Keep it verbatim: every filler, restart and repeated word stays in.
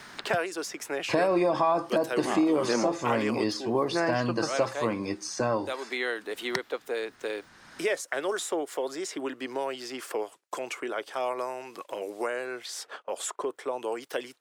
Tell your heart that the fear of suffering is worse than the suffering itself. That would be your, if you ripped up the, the... Yes, and also for this, it will be more easy for countries like Ireland or Wales or Scotland or Italy